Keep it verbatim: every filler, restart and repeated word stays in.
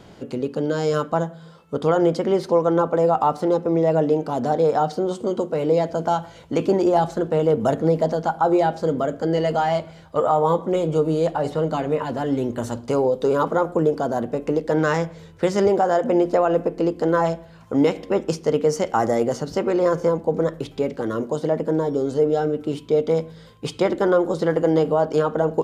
Click करना है यहाँ पर और थोड़ा नीचे के लिए स्क्रॉल करना पड़ेगा। ऑप्शन यहाँ पे मिल जाएगा लिंक आधार। ये ऑप्शन दोस्तों तो पहले ही आता था, लेकिन ये ऑप्शन पहले वर्क नहीं करता था, अब ये ऑप्शन वर्क करने लगा है और अब आप अपने जो भी है आयुष्मान कार्ड में आधार लिंक कर सकते हो। तो यहाँ पर आपको लिंक आधार पे क्लिक करना है, फिर से लिंक आधार पे नीचे वाले पे क्लिक करना है और नेक्स्ट पेज इस तरीके से आ जाएगा। सबसे पहले यहाँ से आपको अपना स्टेट का नाम को सिलेक्ट करना है, जो से भी आपकी स्टेट है। स्टेट का नाम को सिलेक्ट करने के बाद यहाँ पर आपको